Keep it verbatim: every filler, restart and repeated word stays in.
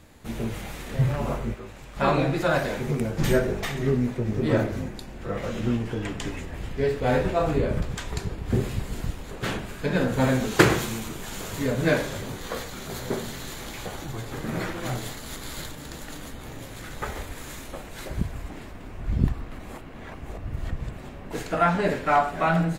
Hitung. Hitung. Kamu bisa aja. Hitung ya. Lihat ya. Belum hitung. Iya. Berapa? Belum hitung. Ya sebelah itu kamu lihat. Benar sekarang itu. Iya benar. Terakhir kapan